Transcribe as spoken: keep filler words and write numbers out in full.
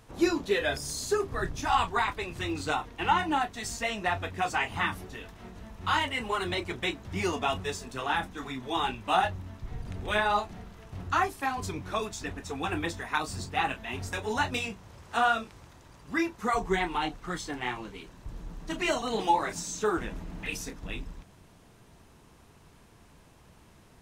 You did a super job wrapping things up, and I'm not just saying that because I have to. I didn't want to make a big deal about this until after we won, but, well, I found some code snippets in one of Mister House's databanks that will let me, um, reprogram my personality to be a little more assertive, basically.